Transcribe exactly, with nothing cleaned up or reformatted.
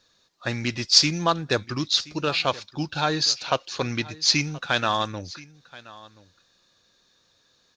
Ein Medizinmann, der Blutsbruderschaft gutheißt, hat von Medizin keine Ahnung.